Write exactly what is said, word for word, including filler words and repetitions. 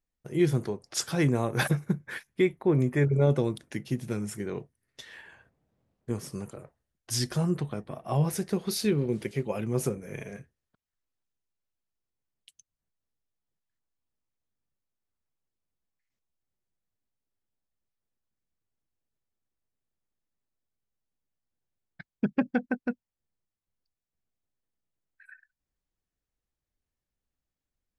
ゆうさんと近いな。結構似てるなと思って聞いてたんですけど、でもそのなんか、時間とかやっぱ合わせてほしい部分って結構ありますよね。